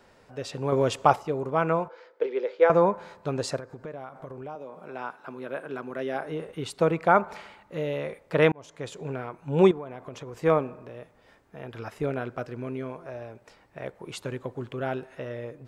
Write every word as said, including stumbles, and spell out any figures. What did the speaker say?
de ese nuevo espacio urbano privilegiado, donde se recupera, por un lado, la, la, la muralla histórica. Eh, creemos que es una muy buena consecución de, en relación al patrimonio eh, eh, histórico-cultural eh,